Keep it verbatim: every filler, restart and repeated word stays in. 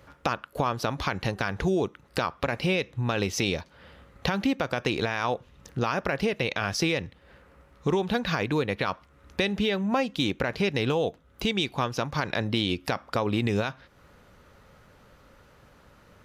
ตัดความสัมพันธ์ทางการทูตกับประเทศมาเลเซียทั้งที่ปกติแล้วหลายประเทศในอาเซียนรวมทั้งไทยด้วยนะครับเป็นเพียงไม่กี่ประเทศในโลกที่มีความสัมพันธ์อันดีกับเกาหลีเหนือ